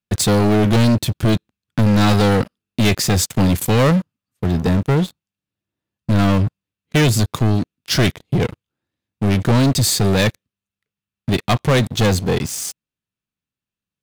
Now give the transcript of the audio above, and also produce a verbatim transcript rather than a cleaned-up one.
So we're going to put another E X S twenty-four for the dampers. Now, here's the cool trick here. We're going to select the upright jazz bass.